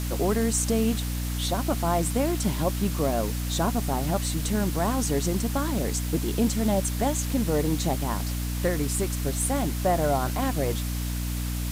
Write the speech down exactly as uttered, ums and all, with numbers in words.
The orders stage, Shopify's there to help you grow. Shopify helps you turn browsers into buyers with the internet's best converting checkout. thirty-six percent better on average